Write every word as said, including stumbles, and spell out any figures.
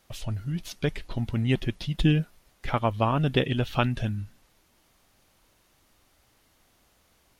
Von Hülsbeck komponierte Titel: "Karawane der Elefanten.